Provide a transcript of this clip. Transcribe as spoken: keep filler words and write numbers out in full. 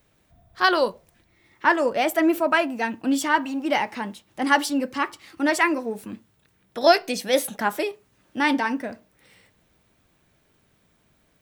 Hallo. Hallo, er ist an mir vorbeigegangen und ich habe ihn wiedererkannt. Dann habe ich ihn gepackt und euch angerufen. Beruhig dich, willst du einen Kaffee? Nein, danke.